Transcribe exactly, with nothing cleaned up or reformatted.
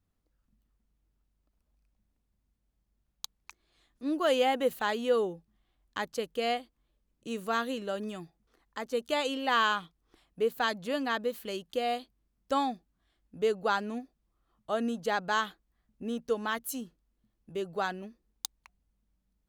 Ngoyè befayò achèkè ivoire ilonyo achèkè ila befajuenga beflèikè thon beguanou oni djaba ni tomati beguanou.